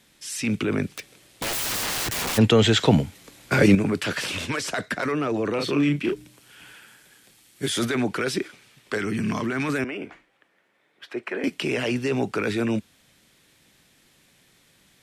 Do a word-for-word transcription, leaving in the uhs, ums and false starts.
Entonces, ¿cómo? Ay, no me, no me sacaron a gorrazo limpio. Eso es democracia. Pero no hablemos de mí. ¿Usted cree que hay democracia en un